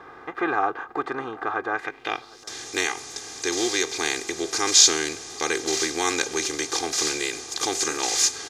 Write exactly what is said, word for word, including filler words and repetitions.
फिलहाल कुछ नहीं कहा जा सकता। Now, there will be a plan. It will come soon, but it will be one that we can be confident in, confident of.